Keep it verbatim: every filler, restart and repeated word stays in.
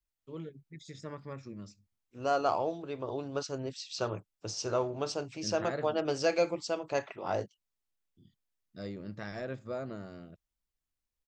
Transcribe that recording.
تقول نفسي في سمك مشوي مثلا. لا لا، عمري ما اقول مثلا نفسي في سمك، بس لو مثلا في انت سمك عارف. وانا مزاج اكل سمك هاكله عادي. ايوه انت عارف بقى انا